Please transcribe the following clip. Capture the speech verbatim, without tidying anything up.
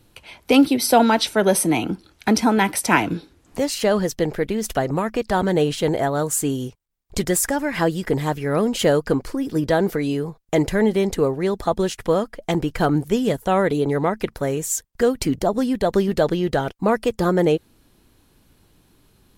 Thank you so much for listening. Until next time. This show has been produced by Market Domination, L L C. To discover how you can have your own show completely done for you and turn it into a real published book and become the authority in your marketplace, go to w w w dot market dominate.